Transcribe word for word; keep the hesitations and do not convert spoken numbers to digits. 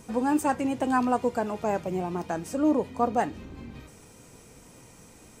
Gabungan saat ini tengah melakukan upaya penyelamatan seluruh korban.